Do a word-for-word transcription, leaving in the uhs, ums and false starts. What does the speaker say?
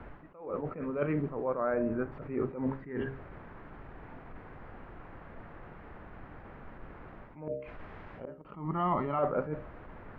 بيطور، ممكن المدرب يطوره عادي، لسه في قدامه كتير. ممكن هياخد خبرة ويلعب أساسي